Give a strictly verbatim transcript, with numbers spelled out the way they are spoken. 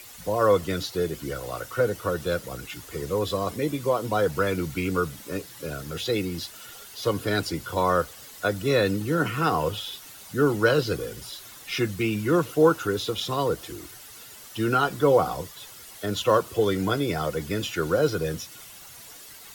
borrow against it. If you have a lot of credit card debt, why don't you pay those off? Maybe go out and buy a brand new Beamer, uh, Mercedes, some fancy car. Again, your house, your residence, should be your fortress of solitude. Do not go out and start pulling money out against your residence